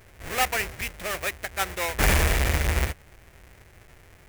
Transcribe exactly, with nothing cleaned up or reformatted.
গোলাবাড়ী বৃদ্ধর হত্যাকাণ্ড